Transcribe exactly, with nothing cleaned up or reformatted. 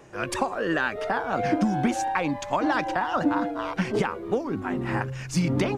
Toller Kerl, du bist ein toller Kerl. Jawohl, mein Herr, Sie denken...